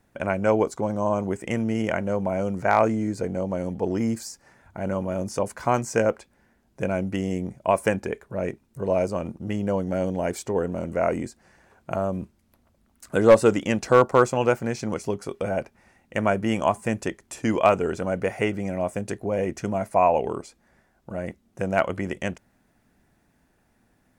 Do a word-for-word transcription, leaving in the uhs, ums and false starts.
and I know what's going on within me, I know my own values, I know my own beliefs, I know my own self-concept, then I'm being authentic, right? Relies on me knowing my own life story and my own values. Um, there's also the interpersonal definition, which looks at, am I being authentic to others? Am I behaving in an authentic way to my followers, right? Then that would be the inter-